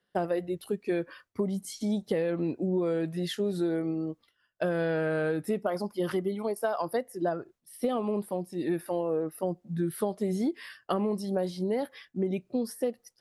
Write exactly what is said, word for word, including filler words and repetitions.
ça va être des trucs euh, politiques euh, ou euh, des choses, euh, euh, tu sais, par exemple les rébellions et ça. En fait, là, c'est un monde fanta- euh, fan- euh, fan- de fantaisie, un monde imaginaire, mais les concepts